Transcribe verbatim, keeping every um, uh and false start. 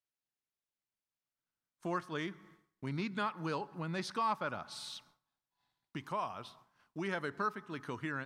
Fourthly, we need not wilt when they scoff at us, because we have a perfectly coherent